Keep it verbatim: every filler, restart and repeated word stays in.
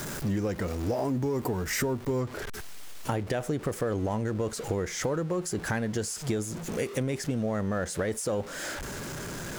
You like a long book or a short book? I definitely prefer longer books or shorter books. It kind of just gives, it, it makes me more immersed, right? So